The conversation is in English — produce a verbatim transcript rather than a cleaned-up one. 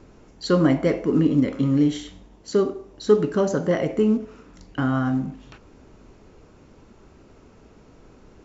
So my dad put me in the English. So so because of that, I think um,